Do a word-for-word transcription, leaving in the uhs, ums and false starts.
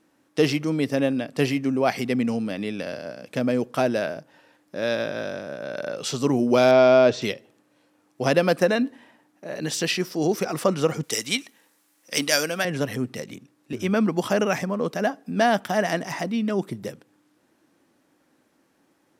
تجد مثلا تجد الواحد منهم يعني كما يقال صدره واسع، وهذا مثلا نستشفه في ألفاظ الجرح والتعديل عند علماء الجرح والتعديل. الإمام البخاري رحمه الله تعالى ما قال عن أحد إنه كذاب،